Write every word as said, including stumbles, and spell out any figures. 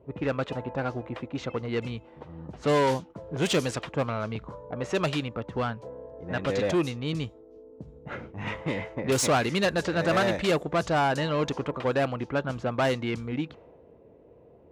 kile ambacho nakitaka kukifikisha kwenye jamii. So Zuchu ameweza kutoa malalamiko. Amesema hii ni part one. Na part two ni nini? Ndio swali. Mimi natamani pia kupata neno lolote kutoka kwa Diamond Platnumz ambaye ndiye mmiliki